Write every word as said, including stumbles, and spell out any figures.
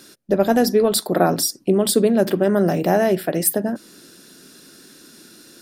De vegades viu als corrals i molt sovint la trobem enlairada i feréstega.